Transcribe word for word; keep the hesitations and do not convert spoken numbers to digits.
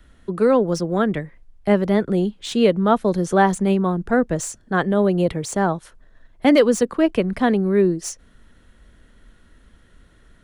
The girl was a wonder. Evidently, she had muffled his last name on purpose, not knowing it herself. And it was a quick and cunning ruse.